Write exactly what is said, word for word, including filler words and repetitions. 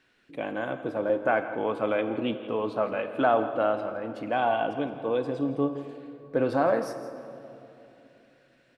Mexicana, pues habla de tacos, habla de burritos, habla de flautas, habla de enchiladas, bueno, todo ese asunto. Pero, ¿sabes?